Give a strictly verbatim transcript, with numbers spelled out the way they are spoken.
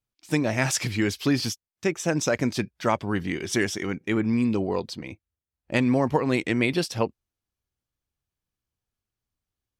thing I ask of you is please just take ten seconds to drop a review. Seriously, it would, it would mean the world to me. And more importantly, it may just help